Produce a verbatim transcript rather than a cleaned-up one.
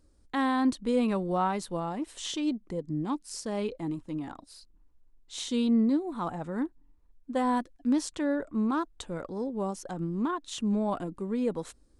And being a wise wife, she did not say anything else. She knew, however, that Mister Mud Turtle was a much more agreeable